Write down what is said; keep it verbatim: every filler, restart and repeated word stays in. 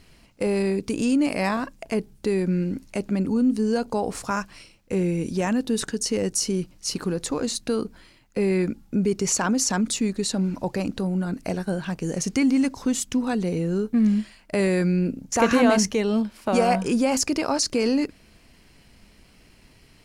Øh, det ene er, at, øh, at man uden videre går fra øh, hjernedødskriteriet til cirkulatorisk død, øh, med det samme samtykke, som organdonoren allerede har givet. Altså det lille kryds, du har lavet. Mm. Øh, skal det man, også gælde? For... Ja, ja, skal det også gælde?